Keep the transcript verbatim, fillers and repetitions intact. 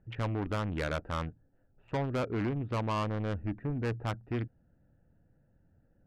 çamurdan yaratan, sonra ölüm zamanını hüküm ve takdir